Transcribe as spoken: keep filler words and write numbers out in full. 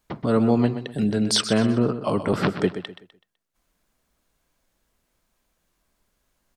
for a moment and then scramble out of a pit.